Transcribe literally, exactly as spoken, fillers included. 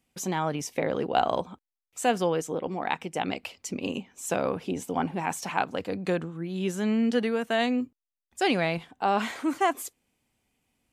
personalities fairly well. Sev's always a little more academic to me, so he's the one who has to have like a good reason to do a thing. So anyway, uh, that's